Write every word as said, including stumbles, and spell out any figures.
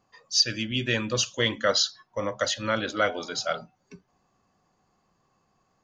Se divide en dos cuencas con ocasionales lagos de sal.